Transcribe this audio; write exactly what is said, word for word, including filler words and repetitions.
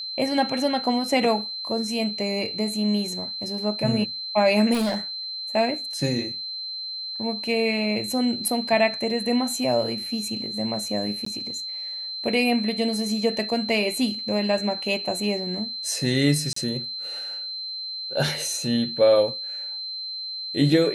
Es una persona como cero consciente de, de sí misma. Eso es lo que a mí Mm, todavía me da, ¿sabes? sí, Como que son, son caracteres demasiado difíciles, demasiado difíciles. Por ejemplo, yo no sé si yo te conté, sí, lo de las maquetas y eso, ¿no? sí, sí, sí. Ay, sí, Pau. Y yo,